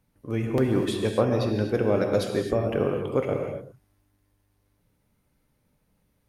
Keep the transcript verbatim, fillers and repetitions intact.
Või hoius ja pane sinna kõrvale kas või paar eurot korraga.